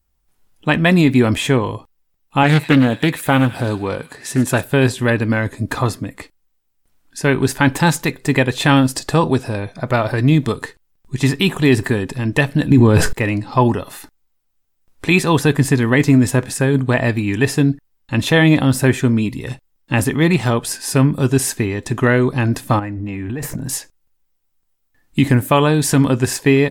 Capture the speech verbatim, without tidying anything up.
Like many of you, I'm sure, I have been a big fan of her work since I first read American Cosmic. So it was fantastic to get a chance to talk with her about her new book, which is equally as good and definitely worth getting hold of. Please also consider rating this episode wherever you listen and sharing it on social media, as it really helps Some Other Sphere to grow and find new listeners. You can follow Some Other Sphere